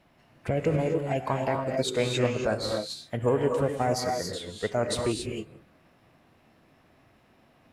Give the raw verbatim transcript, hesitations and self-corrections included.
Try to make eye contact with the stranger on the bus and hold it for five seconds without speaking.